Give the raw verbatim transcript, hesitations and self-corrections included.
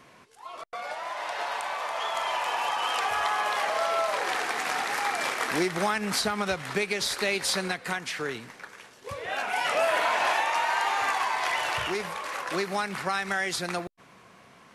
We've won some of the biggest states in the country. We've, we've won primaries in the